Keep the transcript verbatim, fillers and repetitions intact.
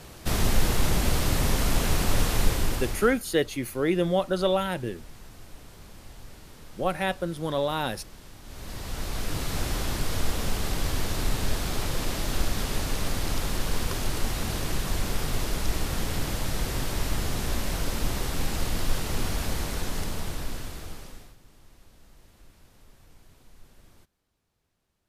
the truth sets you free, then what does a lie do? What happens when a lie is...